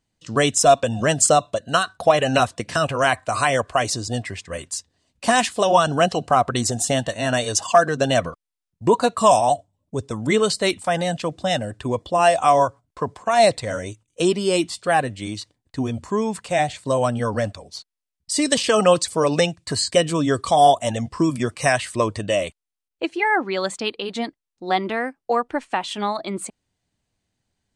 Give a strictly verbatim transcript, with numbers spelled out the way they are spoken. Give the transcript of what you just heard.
rates up and rents up, but not quite enough to counteract the higher prices and interest rates. Cash flow on rental properties in Santa Ana is harder than ever. Book a call with the Real Estate Financial Planner to apply our proprietary eighty-eight strategies to improve cash flow on your rentals. See the show notes for a link to schedule your call and improve your cash flow today. If you're a real estate agent, lender, or professional in